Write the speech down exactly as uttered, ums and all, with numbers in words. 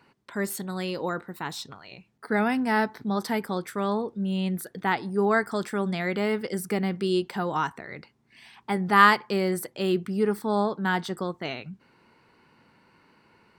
personally or professionally. Growing up multicultural means that your cultural narrative is going to be co-authored. And that is a beautiful, magical thing.